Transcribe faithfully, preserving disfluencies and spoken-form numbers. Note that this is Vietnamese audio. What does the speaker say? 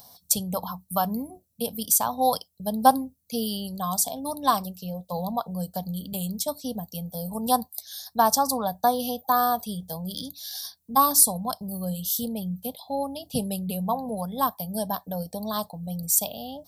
trình độ học vấn, địa vị xã hội, vân vân, thì nó sẽ luôn là những cái yếu tố mà mọi người cần nghĩ đến trước khi mà tiến tới hôn nhân. Và cho dù là Tây hay ta thì tớ nghĩ đa số mọi người khi mình kết hôn ấy, thì mình đều mong muốn là cái người bạn đời tương lai của mình sẽ